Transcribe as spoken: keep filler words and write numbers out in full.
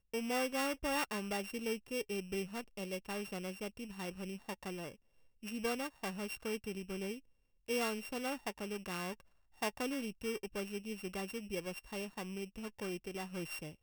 উমৰগাঁৱৰ পৰা অম্বাজীলৈকে এই বৃহৎ এলেকাৰ জনজাতি ভাই ভনীসকলৰ জীৱনক সহজ কৰি তুলিবলৈ এই অঞ্চলৰ সকলো গাঁৱক সকলো ঋতুৰ উপযোগী যোগাযোগ ব্যৱস্থাৰে সমৃদ্ধ কৰি তোলা হৈছে।